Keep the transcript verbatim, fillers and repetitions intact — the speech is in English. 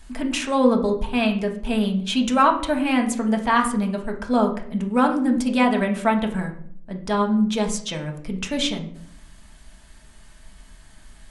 Uncontrollable pang of pain, she dropped her hands from the fastening of her cloak and wrung them together in front of her, a dumb gesture of contrition.